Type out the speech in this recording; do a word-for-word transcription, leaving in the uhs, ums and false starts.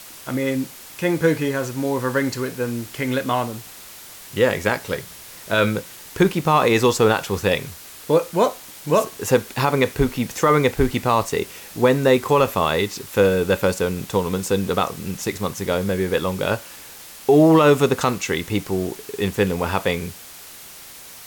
I mean, King Pookie has more of a ring to it than King Lip Marmon. Yeah, exactly. Um, Pookie Party is also an actual thing. What? What? What? So having a Pookie, throwing a Pookie Party, when they qualified for their first own tournaments, and about six months ago, maybe a bit longer, all over the country, people in Finland were having